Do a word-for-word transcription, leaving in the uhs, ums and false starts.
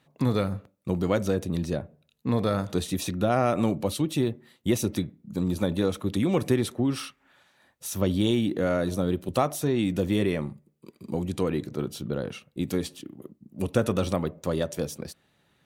Ну да. Но убивать за это нельзя. Ну да. То есть, и всегда, ну, по сути, если ты, не знаю, делаешь какой-то юмор, ты рискуешь своей, не знаю, репутацией и доверием аудитории, которую ты собираешь. И то есть, вот это должна быть твоя ответственность.